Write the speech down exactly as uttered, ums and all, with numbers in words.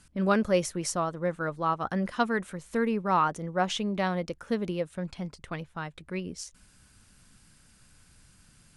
In one place we saw the river of lava uncovered for thirty rods and rushing down a declivity of from ten to twenty-five degrees.